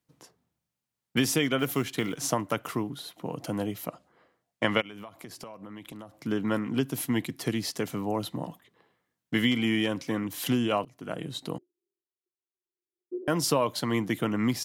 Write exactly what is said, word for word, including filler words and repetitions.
Vi seglade först till Santa Cruz på Teneriffa. En väldigt vacker stad med mycket nattliv, men lite för mycket turister för vår smak. Vi ville ju egentligen fly allt det där just då. En sak som vi inte kunde missa